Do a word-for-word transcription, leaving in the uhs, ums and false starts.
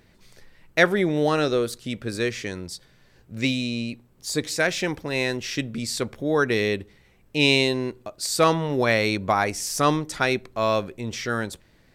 Every one of those key positions, the succession plan should be supported in some way by some type of insurance.